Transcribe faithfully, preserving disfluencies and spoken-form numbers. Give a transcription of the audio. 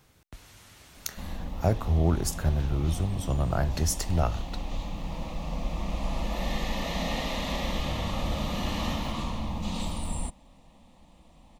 Alkohol ist keine Lösung, sondern ein Destillat.